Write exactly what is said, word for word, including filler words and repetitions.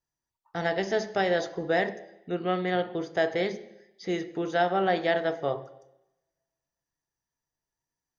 En aquest espai descobert, normalment al costat est, s'hi disposava la llar de foc.